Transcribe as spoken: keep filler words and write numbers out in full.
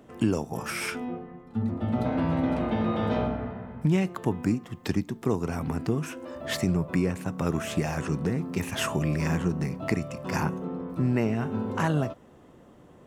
λόγος. Μια εκπομπή του τρίτου προγράμματος, στην οποία θα παρουσιάζονται και θα σχολιάζονται κριτικά νέα αλλά